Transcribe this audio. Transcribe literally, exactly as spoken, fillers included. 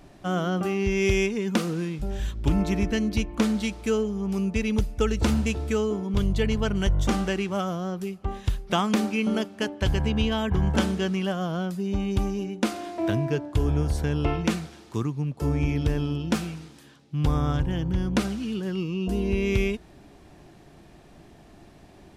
ആവേ ഹോയ് പുഞ്ചിരി തഞ്ചി കുഞ്ചിക്കോ മുന്തിരി മുത്തൊളി ചിന്തിക്കോ മുഞ്ചടി വർണ്ണ ചുണ്ടരി വാവേ താങ്കിണ്ണക്ക തകതിമിയാടും തങ്ക നിലാവേ തങ്കക്കൊലുസല്ലി കുറുകും കുയിലല്ലി മാരന മയിലല്ലേ